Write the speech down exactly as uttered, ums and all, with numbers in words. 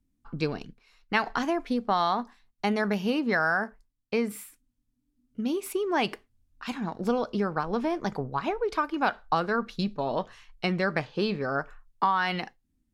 doing. Now, other people and their behavior is may seem like, I don't know, a little irrelevant. Like, why are we talking about other people and their behavior on